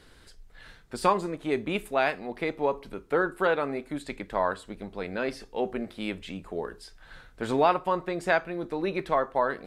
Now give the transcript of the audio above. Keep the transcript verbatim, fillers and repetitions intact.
The song's in the key of B flat, and we'll capo up to the third fret on the acoustic guitar so we can play nice open key of G chords. There's a lot of fun things happening with the lead guitar part,